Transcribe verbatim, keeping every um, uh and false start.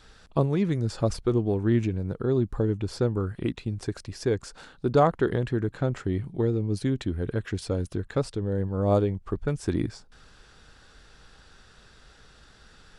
On leaving this hospitable region in the early part of December eighteen sixty-six, the doctor entered a country where the Mazutu had exercised their customary marauding propensities.